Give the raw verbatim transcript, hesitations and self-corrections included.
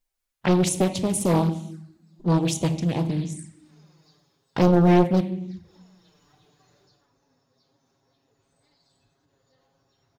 I respect myself while respecting others. I am aware of my